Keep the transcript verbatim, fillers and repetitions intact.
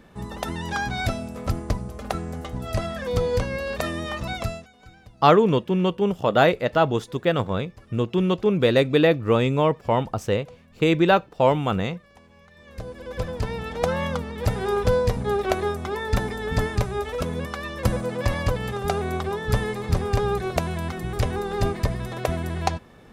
আৰু নতুন নতুন সদায় এটা বস্তুকে নহয়, নতুন নতুন বেলেগ বেলেগ ড্ৰয়িঙৰ ফৰ্ম আছে, সেইবিলাক ফৰ্ম মানে